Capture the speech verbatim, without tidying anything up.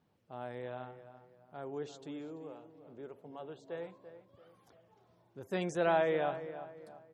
I, uh, I wish to you a beautiful Mother's Day. The things that I uh,